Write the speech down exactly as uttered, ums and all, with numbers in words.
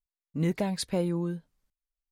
Nedgangsperiode.